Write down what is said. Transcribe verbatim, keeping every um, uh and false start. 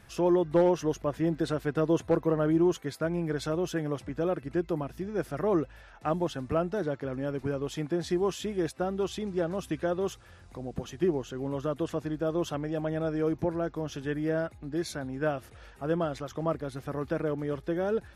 Solo dos los pacientes afectados por coronavirus que están ingresados en el Hospital Arquitecto Marcide de Ferrol, ambos en planta, ya que la unidad de cuidados intensivos sigue estando sin diagnosticados como positivos, según los datos facilitados a media mañana de hoy por la Consellería de Sanidad. Además, las comarcas de Ferrolterra y Ortegal